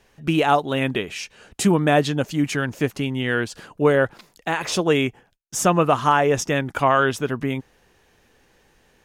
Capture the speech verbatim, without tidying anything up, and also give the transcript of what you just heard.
be outlandish to imagine a future in fifteen years where actually some of the highest end cars that are being